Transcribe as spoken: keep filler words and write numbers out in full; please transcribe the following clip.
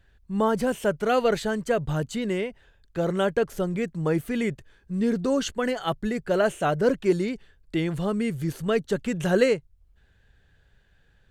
माझ्या सतरा वर्षांच्या भाचीने कर्नाटक संगीत मैफिलीत निर्दोषपणे आपली कला सादर केली तेव्हा मी विस्मयचकित झाले.